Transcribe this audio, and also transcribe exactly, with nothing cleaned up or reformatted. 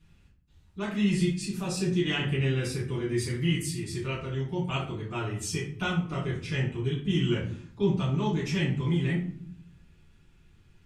La crisi si fa sentire anche nel settore dei servizi. Si tratta di un comparto che vale il settanta per cento del P I L, conta novecentomila